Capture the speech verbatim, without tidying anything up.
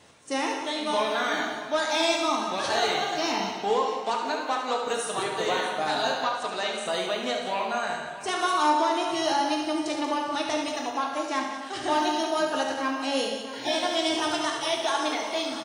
ចាចេញបងណាបងអេបងបងអេចាព្រោះបាត់ហ្នឹងបាត់លោកព្រឹទ្ធសមាធិឥឡូវបាត់សម្លេងស្រីវិញនេះបងណាចាបងអបងនេះគឺនេះខ្ញុំចេញរបស់ថ្មីតែមានតែបបត់ទេចាបងនេះគឺមួយផលិតកម្ម A A ហ្នឹងមានន័យថាមិនដាក់ A ក៏អត់មានអ្នកទិញ